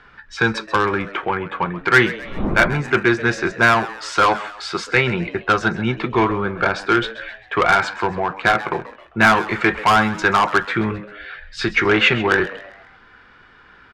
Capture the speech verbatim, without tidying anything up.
since early twenty twenty-three. That means the business is now self-sustaining. It doesn't need to go to investors to ask for more capital. Now, if it finds an opportune situation where it